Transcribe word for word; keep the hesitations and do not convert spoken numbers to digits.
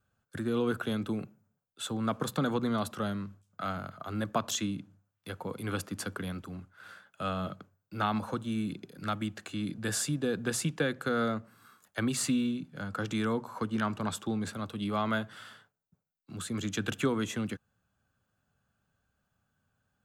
retailových klientů jsou naprosto nevhodným nástrojem a nepatří jako investice klientům. Nám chodí nabídky desítek, desítek emisí každý rok, chodí nám to na stůl, my se na to díváme. Musím říct, že drtivou většinu těch